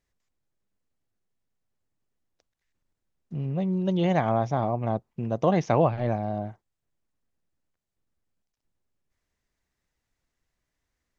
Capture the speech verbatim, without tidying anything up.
Ừ, nó, nó như thế nào là sao hả ông, là là tốt hay xấu à hay là